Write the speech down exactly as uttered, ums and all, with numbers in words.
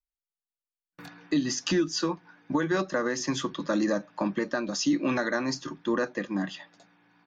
El scherzo vuelve otra vez en su totalidad, completando así una gran estructura ternaria.